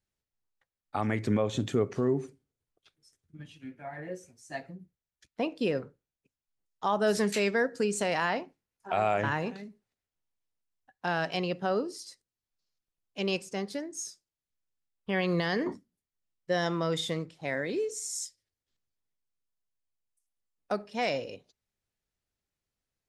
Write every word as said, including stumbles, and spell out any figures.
I'll make the motion to approve. Commissioner Dardis, a second. Thank you. All those in favor, please say aye. Aye. Aye. Uh, any opposed? Any extensions? Hearing none, the motion carries. Okay.